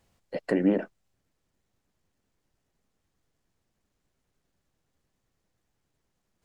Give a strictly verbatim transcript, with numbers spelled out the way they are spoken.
Escribir.